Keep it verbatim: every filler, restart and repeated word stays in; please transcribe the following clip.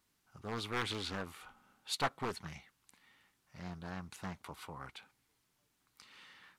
Those verses have stuck with me, and I'm thankful for it.